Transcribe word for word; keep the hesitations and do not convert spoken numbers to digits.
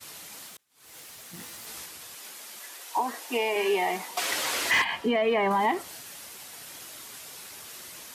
Oke, iya. Iya iya, emang ya?